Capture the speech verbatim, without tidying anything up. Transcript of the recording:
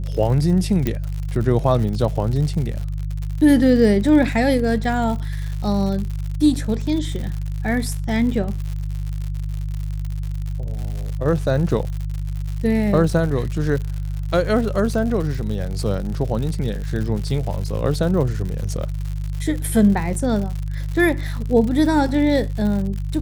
黄金庆典，就这个花的名字叫黄金庆典。对对对，就是还有一个叫呃地球天使 Earth Angel。 哦 Earth Angel。 对 Earth Angel 就是呃 Earth Earth Angel 是什么颜色呀？你说黄金庆典是这种金黄色， Earth Angel 是什么颜色？是粉白色的。就是我不知道，就是嗯，就